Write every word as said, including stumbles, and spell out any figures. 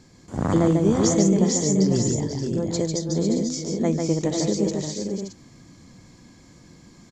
La idea sembla senzilla, no gens menys la integració de